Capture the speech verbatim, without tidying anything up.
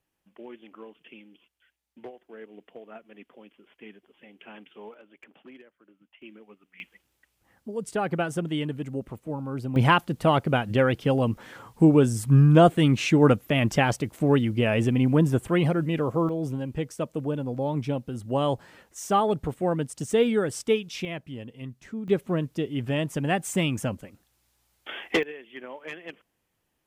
boys and girls teams both were able to pull that many points at state at the same time. So as a complete effort as a team, it was amazing. Well, let's talk about some of the individual performers, and we have to talk about Derek Hillam, who was nothing short of fantastic for you guys. I mean, he wins the three hundred meter hurdles and then picks up the win in the long jump as well. Solid performance. To say you're a state champion in two different uh, events, I mean, that's saying something. It is, you know, and, and